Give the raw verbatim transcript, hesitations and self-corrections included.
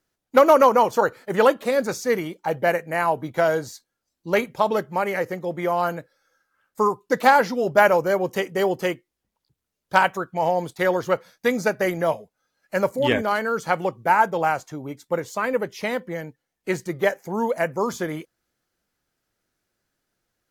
No, no, no, no. Sorry. If you like Kansas City, I'd bet it now because late public money, I think, will be on for the casual betto. They will take, they will take Patrick Mahomes, Taylor Swift, things that they know. And the 49ers yeah. have looked bad the last two weeks, but a sign of a champion is to get through adversity.